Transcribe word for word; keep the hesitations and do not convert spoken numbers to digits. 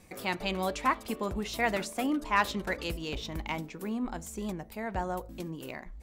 The campaign will attract people who share their same passion for aviation and dream of seeing the Paravello in the air.